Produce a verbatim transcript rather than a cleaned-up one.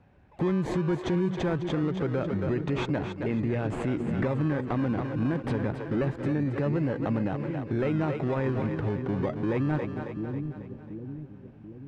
ꯀꯨꯟꯁꯨꯕ ꯆꯍꯤꯆꯥ ꯆꯪꯂꯛꯄꯗ ꯕ꯭ꯔꯤꯇꯤꯁꯅ ꯏꯟꯗꯤꯌꯥꯁꯤ ꯒꯚꯔꯅꯔ ꯑꯃꯅ ꯅꯠꯇ꯭ꯔꯒ ꯂꯦꯐꯇꯤꯅꯦꯟꯠ ꯒꯚꯔꯅꯔ ꯑꯃꯅ ꯂꯩꯉꯥꯛ ꯋꯥꯌꯦꯜ ꯅꯤꯡꯊꯧ ꯄꯨꯕ ꯂꯩꯉꯥꯛ